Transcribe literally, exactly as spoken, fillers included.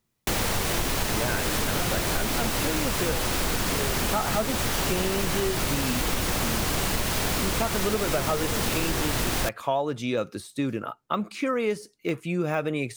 Yeah, it sounds like I'm, I'm curious to, how, how this changes the, can you talk a little bit about how this changes the psychology of the student? I- I'm curious if you have any